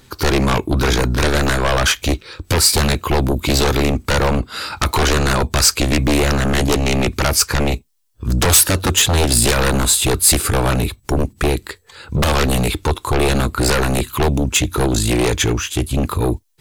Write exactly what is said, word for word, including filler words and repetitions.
ktorý mal udržať drevené valašky, plstené klobúky s orlým perom a kožené opasky vybíjané medenými prackami v dostatočnej vzdialenosti od cifrovaných pumpiek, bavlnených podkolienok, zelených klobúčikov s diviačou štetinkou,